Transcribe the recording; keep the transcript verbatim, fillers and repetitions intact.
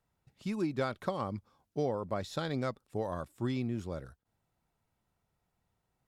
huey dot com or by signing up for our free newsletter.